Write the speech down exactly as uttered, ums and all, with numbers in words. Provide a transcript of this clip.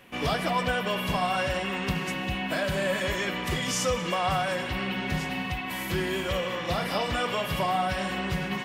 Like I'll never find any peace of mind. Feel like I'll never find